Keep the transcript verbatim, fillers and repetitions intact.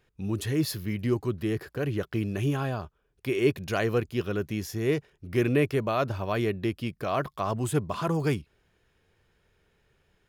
مجھے اس ویڈیو کو دیکھ کر یقین نہیں آیا کہ ایک ڈرائیور کی غلطی سے گرنے کے بعد ہوائی اڈے کی کارٹ قابو سے باہر ہو گئی۔